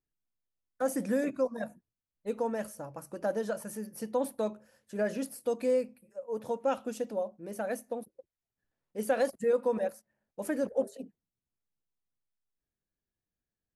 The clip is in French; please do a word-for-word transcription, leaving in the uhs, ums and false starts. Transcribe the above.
Ça, c'est de l'e-commerce. E-commerce, ça, parce que t'as déjà, ça, c'est c'est ton stock. Tu l'as juste stocké autre part que chez toi, mais ça reste ton stock. Et ça reste du e-commerce. En fait, le dropshipping,